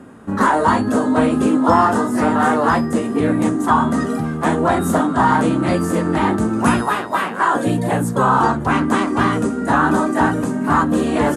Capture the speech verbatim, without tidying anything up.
I like the way he waddles and I like to hear him talk. And when somebody makes him mad, whack, whack, whack, how he can squawk. Whack, whack, whack, Donald Duck, copy as